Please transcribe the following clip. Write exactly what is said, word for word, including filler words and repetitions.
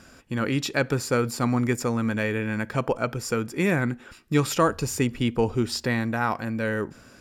You know, each episode someone gets eliminated, and a couple episodes in, you'll start to see people who stand out, and they're